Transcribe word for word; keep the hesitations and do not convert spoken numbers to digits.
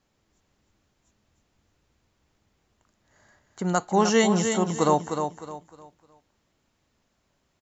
темнокожие несут гроб